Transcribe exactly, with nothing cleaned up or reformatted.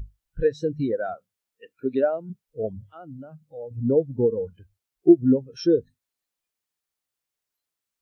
presenterar ett program om Anna av Novgorod, Olof Sjöqvist.